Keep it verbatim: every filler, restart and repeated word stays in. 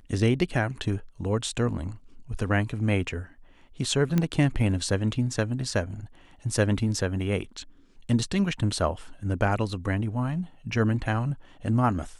As aide-de-camp to Lord Stirling, with the rank of major, he served in the campaign of seventeen seventy-seven and seventeen seventy-eight, and distinguished himself in the battles of Brandywine, Germantown, and Monmouth.